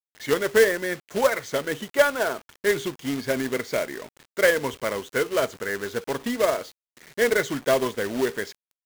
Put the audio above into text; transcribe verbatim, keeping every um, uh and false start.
Acción F M Fuerza Mexicana, en su quince aniversario. Traemos para usted las breves deportivas. En resultados de U F C,